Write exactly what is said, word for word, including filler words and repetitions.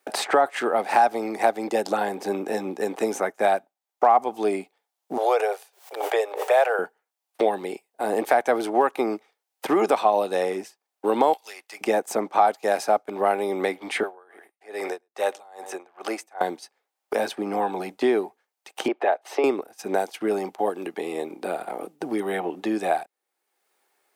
structure of having having deadlines and, and, and things like that probably would have been better for me. Uh, in fact, I was working through the holidays remotely to get some podcasts up and running and making sure we're hitting the deadlines and the release times as we normally do to keep that seamless. And that's really important to me. And uh, we were able to do that.